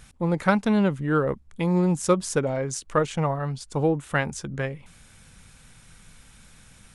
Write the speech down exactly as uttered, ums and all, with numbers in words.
On the continent of Europe, England subsidized Prussian arms to hold France at bay.